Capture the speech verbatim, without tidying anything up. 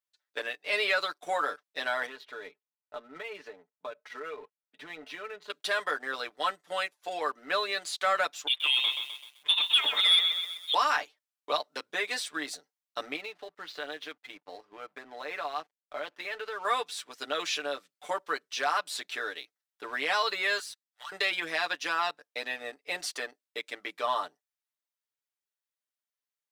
than in any other quarter in our history. Amazing, but true. Between June and September, nearly one point four million startups. Why? Well, the biggest reason, a meaningful percentage of people who have been laid off are at the end of their ropes with the notion of corporate job security. The reality is, one day you have a job, and in an instant, it can be gone.